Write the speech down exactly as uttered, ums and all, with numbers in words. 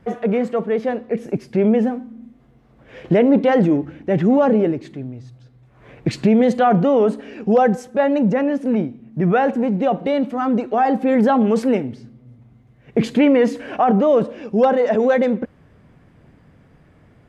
against oppression, it's extremism. Let me tell you that who are real extremists. Extremists are those who are spending generously the wealth which they obtain from the oil fields of Muslims. Extremists are those who are who had